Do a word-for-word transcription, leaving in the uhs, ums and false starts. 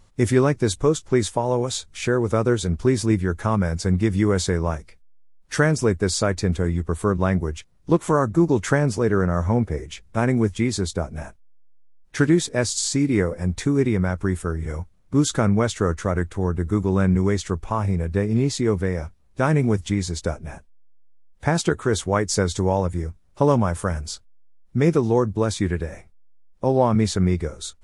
If you like this post, please follow us, share with others, and please leave your comments and give us a like. Translate this site into your preferred language. Look for our Google Translator in our homepage, dining with jesus dot net. Traduce este sitio en tu idioma preferido. Busca nuestro traductor de Google en nuestra página de inicio via, dining with jesus dot net. Pastor Chris White says to all of you, hello my friends. May the Lord bless you today. Hola mis amigos.